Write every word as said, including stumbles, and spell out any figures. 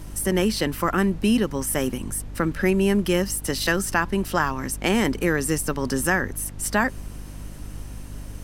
Destination for unbeatable savings. From premium gifts to show-stopping flowers and irresistible desserts. Start